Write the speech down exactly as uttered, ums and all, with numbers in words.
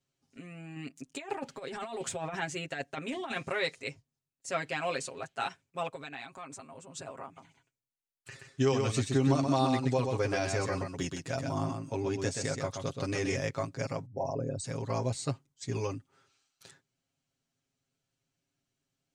mm, kerrotko ihan aluksi vaan vähän siitä, että millainen projekti se oikein oli sulle, tämä Valko-Venäjän kansannousun seuraaminen? Joo, no, no siis kyllä mä, mä oon niin Valko-Venäjää seurannut pitkään. Mä oon ollut itse siellä kaksituhattaneljä ekan kerran vaaleja seuraavassa. Silloin